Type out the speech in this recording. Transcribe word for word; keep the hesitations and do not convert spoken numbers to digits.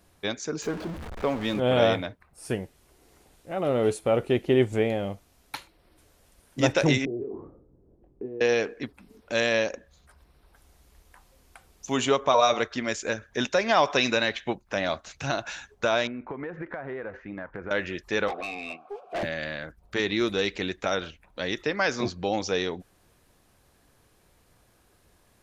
Eventos eles sempre estão vindo é, por aí, né? Sim. É, não, eu espero que, que ele venha. E, tá, um e, é, é, fugiu a palavra aqui, mas é, ele tá em alta ainda, né? Tipo, tá em alta. Tá, tá em começo de carreira, assim, né? Apesar de ter algum é, período aí que ele tá... Aí tem mais uns bons aí.